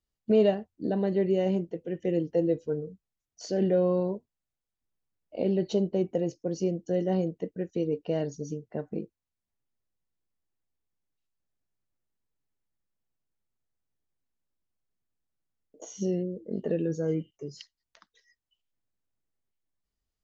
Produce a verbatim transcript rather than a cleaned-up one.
Mira, la mayoría de gente prefiere el teléfono. Solo el ochenta y tres por ciento de la gente prefiere quedarse sin café. Sí, entre los adictos.